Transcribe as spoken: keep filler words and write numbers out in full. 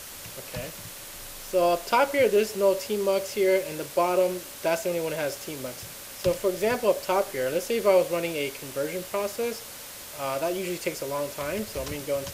Okay. So up top here, there's no team mux here, and the bottom, that's the only one that has team mux. So for example, up top here, let's say if I was running a conversion process, uh, that usually takes a long time. So I'm going to go into